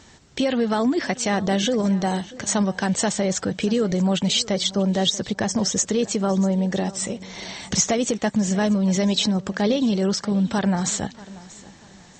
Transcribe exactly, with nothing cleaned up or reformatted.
первой волны, хотя дожил он до самого конца советского периода, и можно считать, что он даже соприкоснулся с третьей волной эмиграции, представитель так называемого незамеченного поколения или русского Монпарнаса.